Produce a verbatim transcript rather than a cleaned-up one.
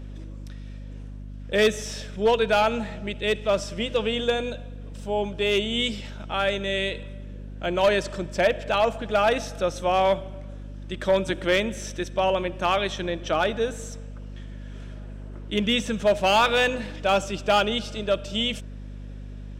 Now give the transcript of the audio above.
Es wurde dann mit etwas Widerwillen vom D I eine, ein neues Konzept aufgegleist. Das war die Konsequenz des parlamentarischen Entscheides. In diesem Verfahren, das sich da nicht in der Tiefe